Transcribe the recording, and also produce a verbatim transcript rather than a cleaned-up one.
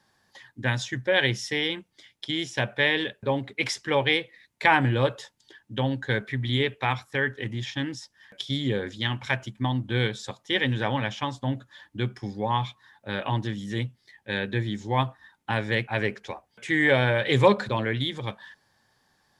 d'un super essai qui s'appelle donc « Explorer Camelot », donc euh, publié par Third Editions, qui euh, vient pratiquement de sortir. Et nous avons la chance donc de pouvoir euh, en deviser euh, de vive voix avec, avec toi. Tu euh, évoques dans le livre